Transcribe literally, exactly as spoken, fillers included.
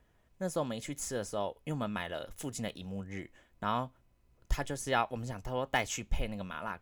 那时候我们一去吃的时候，因为我们买了附近的一幕日，然后他就是要我们想他说带去配那个麻辣